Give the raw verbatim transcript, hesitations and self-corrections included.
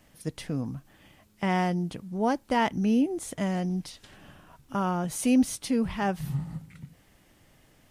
the tomb. And what that means and uh, seems to have